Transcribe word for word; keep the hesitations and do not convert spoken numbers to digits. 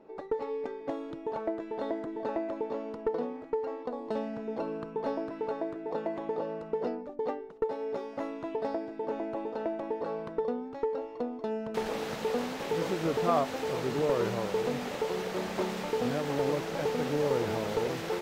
This is the top of the glory hole. And then we'll look at the glory hole.